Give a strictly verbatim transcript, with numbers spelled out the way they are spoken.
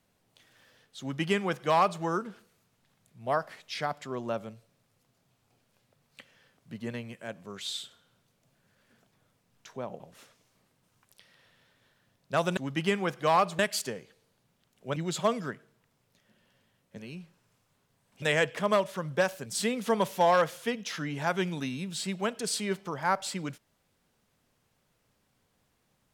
So we begin with God's Word, Mark chapter eleven, beginning at verse twelve. Now the, we begin with God's next day, when he was hungry. And he, they had come out from Bethany. Seeing from afar a fig tree having leaves, he went to see if perhaps he would